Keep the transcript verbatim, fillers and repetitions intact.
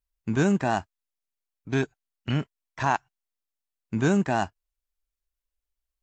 文化、ぶ、ん、か、文化。